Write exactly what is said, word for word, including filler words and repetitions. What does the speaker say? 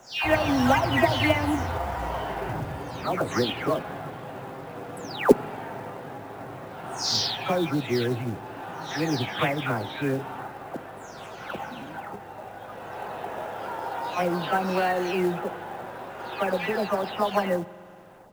Not a great shot. So good here, isn't he? Really the trademark shirt. He's done well. He's got a bit of a trouble.